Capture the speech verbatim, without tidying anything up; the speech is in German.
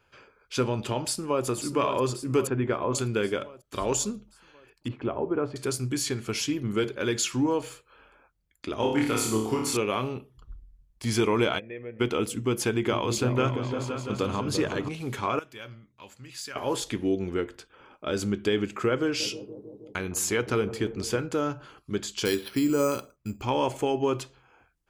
Javon Thompson war jetzt als überaus, überzeitiger Ausländer draußen. Ich glaube, dass sich das ein bisschen verschieben wird. Alex Ruoff, glaube ich, dass über kurz oder lang diese Rolle einnehmen wird als überzähliger Ausländer. Und dann haben sie eigentlich einen Kader, der auf mich sehr ausgewogen wirkt. Also mit David Kravish, einen sehr talentierten Center, mit Jay Thieler, ein Power Forward,